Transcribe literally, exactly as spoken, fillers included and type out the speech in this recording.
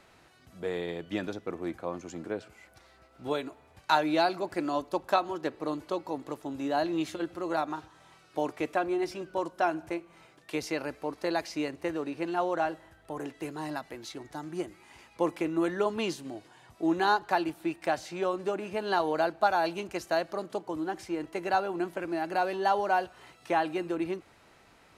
ve viéndose perjudicado en sus ingresos. Bueno, había algo que no tocamos de pronto con profundidad al inicio del programa, porque también es importante que se reporte el accidente de origen laboral por el tema de la pensión también, porque no es lo mismo una calificación de origen laboral para alguien que está de pronto con un accidente grave, una enfermedad grave laboral, que alguien de origen